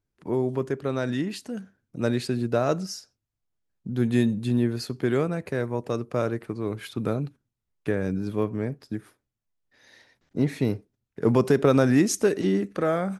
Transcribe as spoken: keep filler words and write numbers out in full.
Eu botei para analista, analista de dados, do, de, de nível superior, né? Que é voltado para a área que eu tô estudando, que é desenvolvimento. de- Enfim, eu botei para analista e para